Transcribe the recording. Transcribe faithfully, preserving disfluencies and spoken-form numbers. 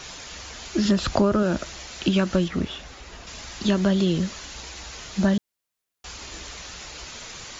За скорую я боюсь. Я болею. Болею.